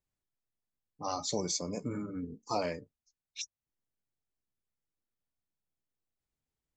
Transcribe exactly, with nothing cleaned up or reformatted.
ああ、そうですよね。うん。はい。